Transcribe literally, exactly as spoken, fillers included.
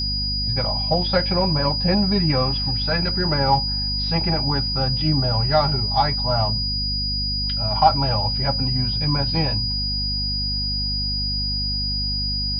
He's got a whole section on mail, ten videos from setting up your mail, syncing it with uh, Gmail, Yahoo, iCloud, uh, Hotmail, if you happen to use M S N.